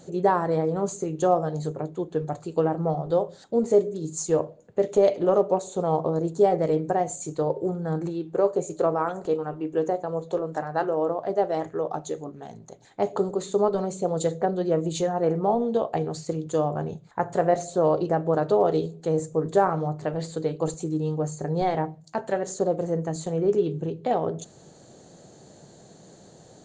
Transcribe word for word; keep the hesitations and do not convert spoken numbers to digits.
di dare ai nostri giovani, soprattutto in particolar modo, un servizio, perché loro possono richiedere in prestito un libro che si trova anche in una biblioteca molto lontana da loro ed averlo agevolmente. Ecco, in questo modo noi stiamo cercando di avvicinare il mondo ai nostri giovani attraverso i laboratori che svolgiamo, attraverso dei corsi di lingua straniera, attraverso le presentazioni dei libri e oggi